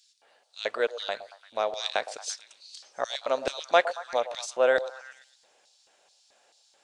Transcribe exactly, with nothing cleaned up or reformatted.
uh, grid line, my y-axis. Alright, when I'm done with my curve, I'm going to press the letter